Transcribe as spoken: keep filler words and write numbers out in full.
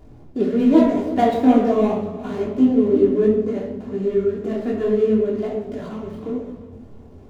If we had a special law, I think we would, uh, we would definitely would let the house go.